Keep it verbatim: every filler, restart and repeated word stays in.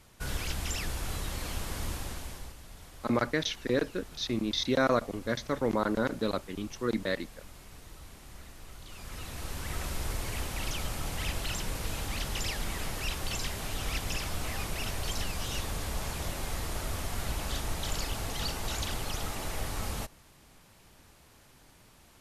Amb aquest fet s'inicià la conquesta romana de la península Ibèrica.